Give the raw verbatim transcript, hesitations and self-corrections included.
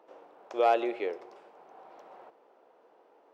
value here.